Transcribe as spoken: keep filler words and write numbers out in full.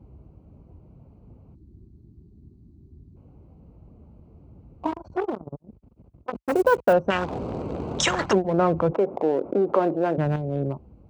あ、そうなの？あ、それだったらさ、京都もなんか結構いい感じなんじゃないの、今。